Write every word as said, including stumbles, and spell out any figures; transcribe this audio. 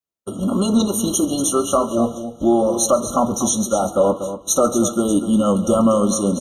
You know, maybe in the future, Games Workshop will will start the competitions back up, start those great, you know, demos and